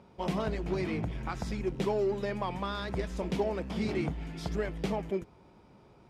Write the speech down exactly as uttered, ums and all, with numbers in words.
A hundred with it. I see the goal in my mind. Yes, I'm gonna get it. Strength come from